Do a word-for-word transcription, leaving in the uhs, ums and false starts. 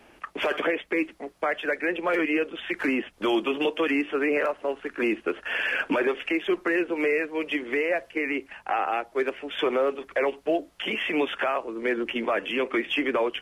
um certo respeito por parte da grande maioria dos ciclistas, do, dos motoristas em relação aos ciclistas. Mas eu fiquei surpreso mesmo de ver aquele, a, a coisa funcionando. Eram pouquíssimos carros mesmo que invadiam, que eu estive na última